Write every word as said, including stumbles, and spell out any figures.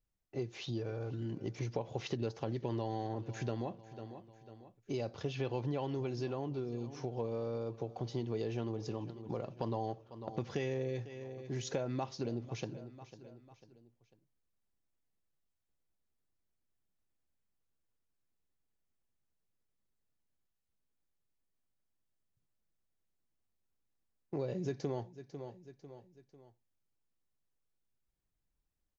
Et puis, euh, et puis je vais pouvoir profiter de l'Australie pendant un peu plus d'un mois. Et après, je vais revenir en Nouvelle-Zélande euh, pour, euh, pour continuer de voyager en Nouvelle-Zélande. Voilà, pendant à peu près jusqu'à mars de l'année prochaine. Ouais, exactement.